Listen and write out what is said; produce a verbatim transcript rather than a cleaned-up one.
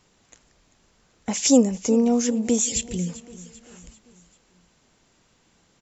афина ты меня уже бесишь блин